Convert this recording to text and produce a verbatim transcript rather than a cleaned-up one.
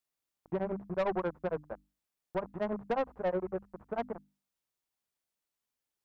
James nowhere says that. What James does say is the second